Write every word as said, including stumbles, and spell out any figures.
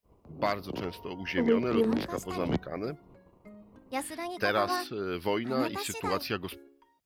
bardzo często uziemione, lotniska pozamykane. Teraz wojna i sytuacja gospodarcza